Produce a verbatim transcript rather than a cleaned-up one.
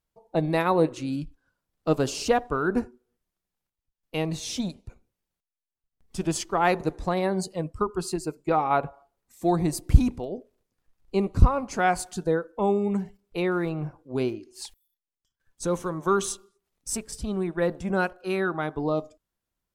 analogy of a shepherd and sheep to describe the plans and purposes of God for his people in contrast to their own erring ways. So from verse sixteen we read, "Do not err, my beloved